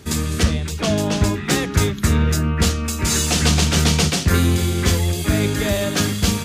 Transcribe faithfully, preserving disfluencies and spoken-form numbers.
Vem kommer till fel? Tio veckor